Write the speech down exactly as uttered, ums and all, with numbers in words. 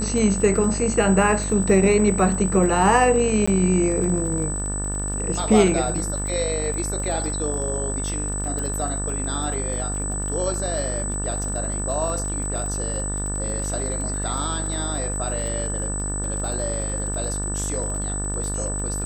Consiste, consiste andare su terreni particolari, mm, Ma guarda, spiegami. visto che, visto che abito vicino a delle zone collinari e anche montuose, mi piace andare nei boschi, mi piace eh, salire in montagna e fare delle, delle belle, delle belle escursioni. Ecco, questo, questo